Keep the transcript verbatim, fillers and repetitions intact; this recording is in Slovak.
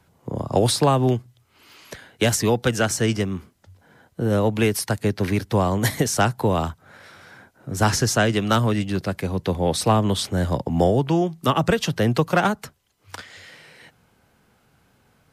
a oslavu. Ja si opäť zase idem obliec takéto virtuálne sako a zase sa idem nahodiť do takého toho slávnostného módu. No a prečo tentokrát?